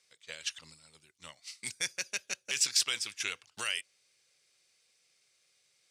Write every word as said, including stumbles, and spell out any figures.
cash coming out of there. No. It's an expensive trip. Right.